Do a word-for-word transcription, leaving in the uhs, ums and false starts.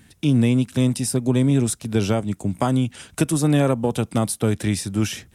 и нейни клиенти са големи руски държавни компании, като за нея работят над сто и трийсет души.